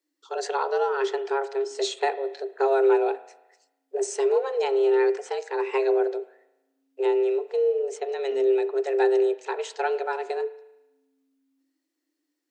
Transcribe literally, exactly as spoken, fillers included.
خالص العضلة عشان تعرف تعمل استشفاء وتتطور مع الوقت. بس عموما يعني أنا كنت أسألك على حاجة برضه، يعني ممكن سيبنا من المجهود البدني، بتلعبي شطرنج بقى على كده؟